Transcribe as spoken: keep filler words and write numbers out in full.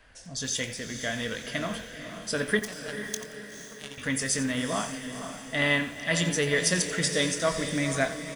Let's just check and see if we can go in there, but it cannot. So the princess, princess in there you like. And as you can see here, it says pristine stock, which means that